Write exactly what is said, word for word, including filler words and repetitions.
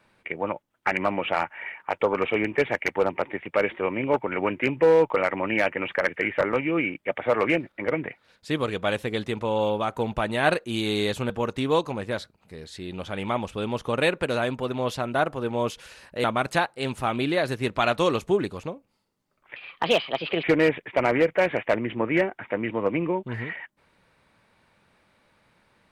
que bueno, animamos a, a todos los oyentes a que puedan participar este domingo con el buen tiempo, con la armonía que nos caracteriza el Loio y, y a pasarlo bien, en grande. Sí, porque parece que el tiempo va a acompañar y es un deportivo, como decías, que si nos animamos podemos correr, pero también podemos andar, podemos eh, la marcha en familia, es decir, para todos los públicos, ¿no? Así es, las inscripciones están abiertas hasta el mismo día, hasta el mismo domingo. Uh-huh.